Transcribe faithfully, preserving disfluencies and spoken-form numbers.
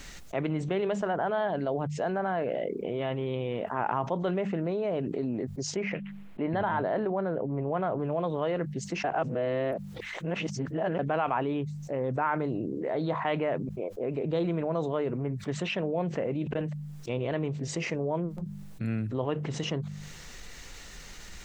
يعني بالنسبه لي مثلا، انا لو هتسالني انا يعني ه- هفضل مية في المية ال- ال- البلاي ستيشن. لان انا على الاقل وانا من وانا من وانا صغير البلاي ستيشن أب- نفسي لا لا بلعب عليه، آه، بعمل اي حاجه. ج- جاي لي من وانا صغير من بلاي ستيشن واحد تقريبا. يعني انا من بلاي ستيشن واحد امم. لغايه بلاي ستيشن